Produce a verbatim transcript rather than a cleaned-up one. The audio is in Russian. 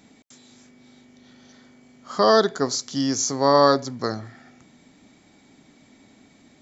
харьковские свадьбы